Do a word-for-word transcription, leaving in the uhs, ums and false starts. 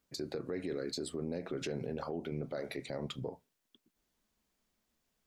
that regulators were negligent in holding the bank accountable.